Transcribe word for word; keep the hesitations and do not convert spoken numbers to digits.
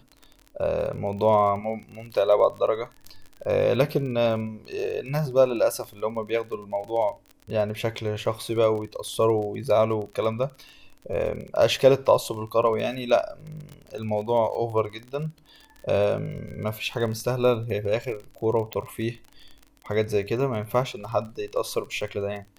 آه، موضوع مم- ممتع لأبعد درجة. آه، لكن آم، آه، الناس بقى للأسف اللي هم بياخدوا الموضوع يعني بشكل شخصي بقى ويتأثروا ويزعلوا والكلام ده. آم، أشكال التعصب الكروي يعني لأ، آم، الموضوع أوفر جدا. آم، مفيش حاجة مستاهلة، هي في الآخر كورة وترفيه وحاجات زي كده، ما ينفعش إن حد يتأثر بالشكل ده يعني.